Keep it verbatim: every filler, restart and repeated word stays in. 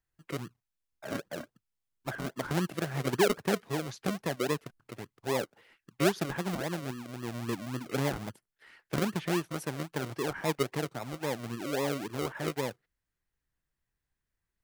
يمكن آآ آآ ما خ ما خلّينا متفقين على حاجة، اللي بيقرا كتاب هو مستمتع بقراية الكتاب، هو بيوصل لحاجة معيّنة من ال من ال من القراية عامةً. طب أنت شايف مثلًا إن أنت لمّا تقرا حاجة كانت معمولة من الAI اللي هو حاجة